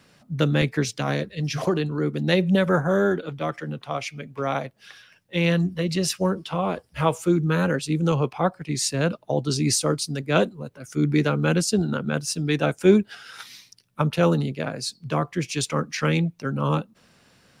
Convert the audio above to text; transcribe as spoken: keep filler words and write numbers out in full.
The Maker's Diet and Jordan Rubin. They've never heard of Doctor Natasha McBride, and they just weren't taught how food matters, even though Hippocrates said all disease starts in the gut. Let thy food be thy medicine and thy medicine be thy food. I'm telling you guys, doctors just aren't trained. They're not